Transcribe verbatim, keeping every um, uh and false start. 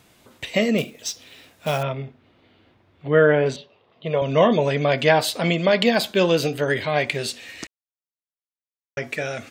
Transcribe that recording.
pennies. Um, whereas, you know, normally my gas, I mean, my gas bill isn't very high because like, uh,